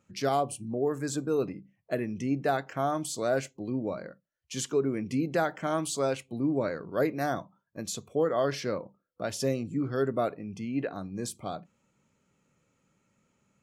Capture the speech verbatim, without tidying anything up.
Jobs, more visibility at Indeed.com slash Blue Wire. Just go to Indeed.com slash Blue Wire right now and support our show by saying you heard about Indeed on this pod.